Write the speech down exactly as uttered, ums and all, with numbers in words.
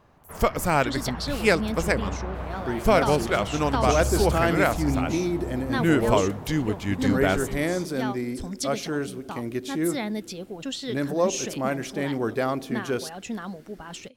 För, så här liksom helt, vad säger man? Förbehållslöst. Någon bara så generöst så här. Nu far, do what you do best. Raise your hands and the ushers can get you an envelope. It's my understanding we're down to just